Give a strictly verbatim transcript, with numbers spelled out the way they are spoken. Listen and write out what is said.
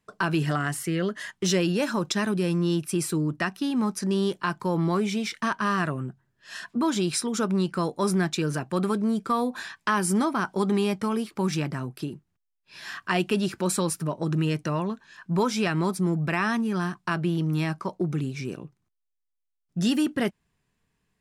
a vyhlásil, že jeho čarodejníci sú takí mocní ako Mojžiš a Áron. Božích služobníkov označil za podvodníkov a znova odmietol ich požiadavky. Aj keď ich posolstvo odmietol, Božia moc mu bránila, aby im nejako ublížil. Divy pred